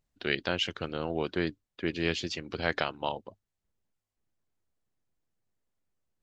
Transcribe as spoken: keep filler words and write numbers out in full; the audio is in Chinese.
对，但是可能我对对这些事情不太感冒吧。